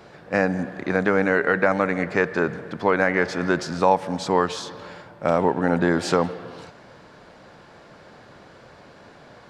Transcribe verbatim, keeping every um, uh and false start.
and you know, doing or, or downloading a kit to deploy Nagios. So this is all from source, uh, what we're going to do. So.